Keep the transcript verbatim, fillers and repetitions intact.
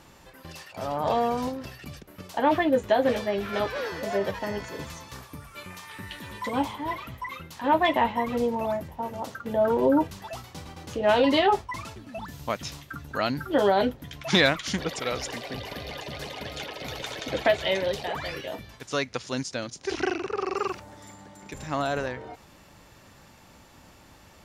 Oh, I don't think this does anything. Nope, because they're defenses. Do I have? I don't think I have any more power blocks. No. So you know what I'm gonna do? What? Run? I'm gonna run. Yeah, that's what I was thinking. You press A really fast. There we go. It's like the Flintstones. Get the hell out of there.